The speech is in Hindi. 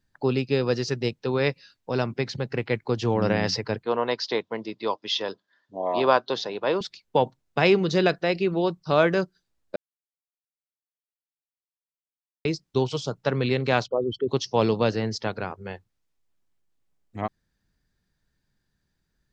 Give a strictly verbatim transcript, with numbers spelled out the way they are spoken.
कोहली के वजह से देखते हुए ओलंपिक्स में क्रिकेट को जोड़ रहे हैं, ऐसे करके उन्होंने एक स्टेटमेंट दी थी ऑफिशियल। ये बात तो सही भाई, उसकी भाई मुझे लगता है कि वो थर्ड दो सौ सत्तर मिलियन के आसपास उसके कुछ फॉलोवर्स हैं इंस्टाग्राम में।